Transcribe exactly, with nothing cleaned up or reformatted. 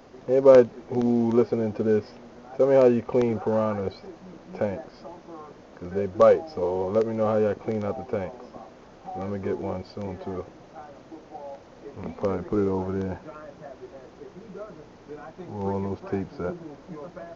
Anybody who listening to this, tell me how you clean piranhas tanks, because they bite, so let me know how y'all clean out the tanks. Let me get one soon too. I'll probably put it over there where all those tapes at.